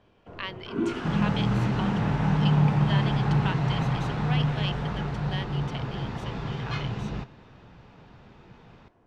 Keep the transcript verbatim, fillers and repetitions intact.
and into habits of putting learning into practice. It's a great way for them to learn new techniques and new habits.